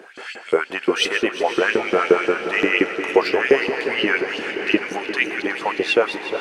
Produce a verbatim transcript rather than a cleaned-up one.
Dites aussi des problèmes, des projets, des nouveautés que des fournisseurs.